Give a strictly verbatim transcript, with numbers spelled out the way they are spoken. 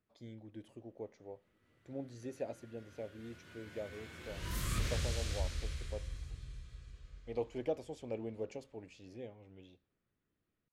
parking ou de trucs ou quoi, tu vois. Tout le monde disait c'est assez bien desservi, tu peux garer, et cetera. C'est certains endroits, après je sais pas tout. Mais dans tous les cas, de toute façon, si on a loué une voiture, c'est pour l'utiliser, hein, je me dis.